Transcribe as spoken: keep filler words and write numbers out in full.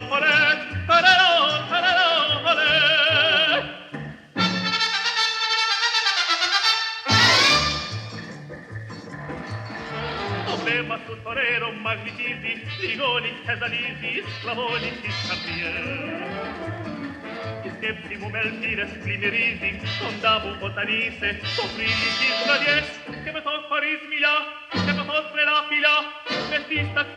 Sul torero, Maglititi, Ligoni, Casalisi, Sclavoni, Tiscapier. Il tempi mumeltire, Splinerisi, Sondamu, Botanise, Sofrilli, Tisradies, che me tocco a rismiglia, che me tocco la fila, Mettista,